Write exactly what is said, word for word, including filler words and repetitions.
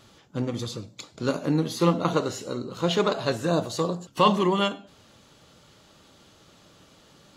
النبي صلى الله عليه وسلم. لا، النبي صلى الله عليه وسلم أخذ الخشبة هزها فصارت. فانظر هنا